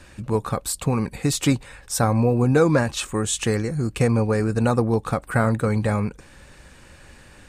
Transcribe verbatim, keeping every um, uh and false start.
World Cup's tournament history, Samoa were no match for Australia, who came away with another World Cup crown going down